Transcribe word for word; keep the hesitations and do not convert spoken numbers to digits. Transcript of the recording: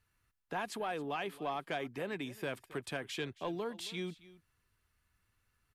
That's why LifeLock Identity Theft Protection alerts you